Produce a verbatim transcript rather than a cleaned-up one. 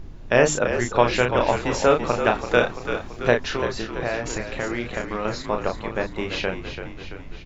As a precaution, the officer conducted patrols, repairs, and carry cameras for documentation.